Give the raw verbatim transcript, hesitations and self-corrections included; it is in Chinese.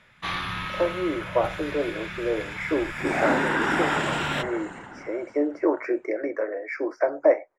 参与华盛顿游行的人数比在现场参与前一天就职典礼的人数三倍。